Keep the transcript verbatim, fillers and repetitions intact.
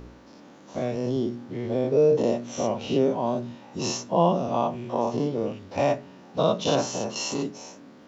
friendly. Remember that from here on it's all about importing your pet, not just as seeds.